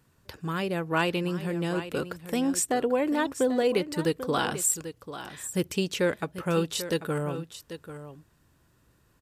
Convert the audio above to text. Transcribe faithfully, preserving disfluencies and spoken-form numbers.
Tamaira, writing in her notebook things that were not related to the class. The teacher approached the girl.